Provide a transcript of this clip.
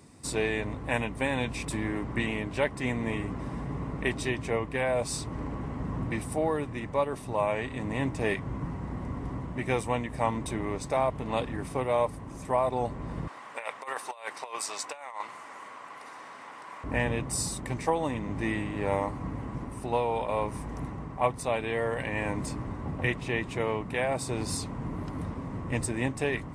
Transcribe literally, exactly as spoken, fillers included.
Say an, an advantage to be injecting the H H O gas before the butterfly in the intake, because when you come to a stop and let your foot off the throttle, that butterfly closes down and it's controlling the uh, flow of outside air and H H O gases into the intake.